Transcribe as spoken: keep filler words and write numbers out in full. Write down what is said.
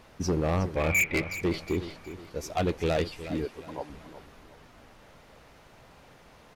Solar war stets wichtig, dass alle gleich viel bekommen.